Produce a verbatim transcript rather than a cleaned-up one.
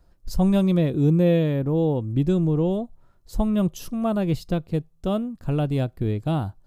성령님의 은혜로 믿음으로 성령 충만하게 시작했던 갈라디아 교회가